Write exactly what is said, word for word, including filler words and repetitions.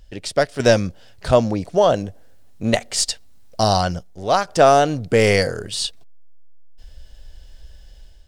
You'd expect for them come week one. Next on Locked On Bears.